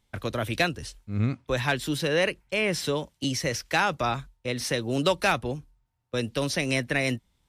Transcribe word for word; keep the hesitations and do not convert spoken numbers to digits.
narcotraficantes. Uh-huh. Pues al suceder eso y se escapa el segundo capo, pues entonces entra en